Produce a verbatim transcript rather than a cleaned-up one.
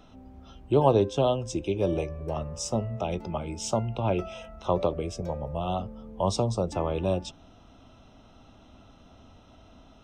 如果我哋將自己嘅靈魂、身體同埋心都係交託俾聖母媽媽，我相信就係咧。